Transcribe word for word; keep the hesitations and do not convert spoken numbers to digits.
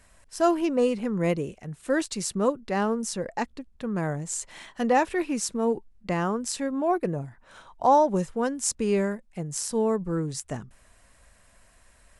So he made him ready, and first he smote down Sir Ector de Maris, and after he smote down Sir Morganor, all with one spear, and sore bruised them.